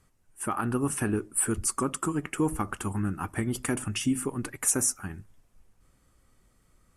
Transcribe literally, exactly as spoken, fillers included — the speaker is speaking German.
Für andere Fälle führt Scott Korrekturfaktoren in Abhängigkeit von Schiefe und Exzess ein.